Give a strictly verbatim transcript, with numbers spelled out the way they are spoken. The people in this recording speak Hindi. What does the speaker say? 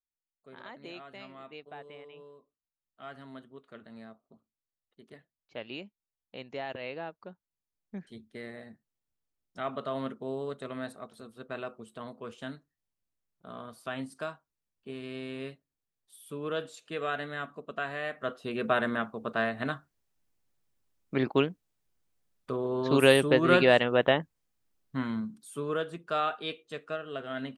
कोई बात हाँ नहीं, आज देखते हम हैं दे आपको, पाते हैं नहीं। आज हम मजबूत कर देंगे आपको। ठीक है। चलिए, इंतजार रहेगा आपका। ठीक है, आप बताओ मेरे को। चलो मैं आपसे सबसे पहला पूछता हूँ क्वेश्चन साइंस का, कि सूरज के बारे में आपको पता है, पृथ्वी के बारे में आपको पता है है ना? बिल्कुल। तो सूरज और पृथ्वी के सूरज, बारे में बताएं। हम्म सूरज का एक चक्कर लगाने